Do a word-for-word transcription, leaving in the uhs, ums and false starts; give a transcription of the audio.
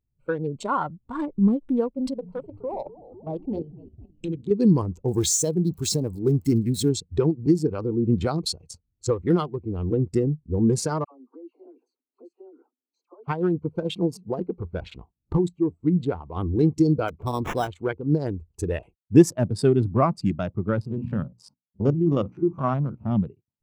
for a new job, but might be open to the perfect role, like me. In a given month, over seventy percent of LinkedIn users don't visit other leading job sites. So if you're not looking on LinkedIn, you'll miss out on great candidates. Hiring professionals like a professional. Post your free job on linkedin.com slash recommend today. This episode is brought to you by Progressive Insurance. Whether you love true crime or comedy,